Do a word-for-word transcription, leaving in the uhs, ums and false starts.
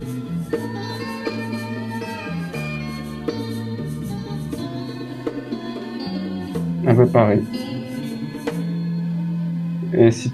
Un peu pareil. Et si